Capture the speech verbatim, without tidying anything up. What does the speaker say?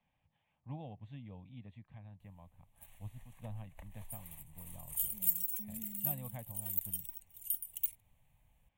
如果我不是有意的去看他的健保卡，我是不知道他已经在上午领过药的。嗯嗯、那你会开同样一份